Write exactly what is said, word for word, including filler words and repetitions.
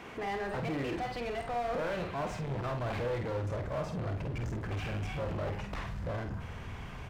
Man, I was like, okay. Keep touching a nipple. Don't ask me how my day goes. Like, ask me like interesting questions, but like, don't.